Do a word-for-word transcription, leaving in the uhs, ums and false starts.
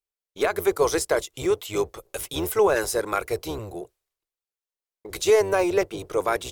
Jak wykorzystać YouTube w influencer marketingu? Gdzie najlepiej prowadzić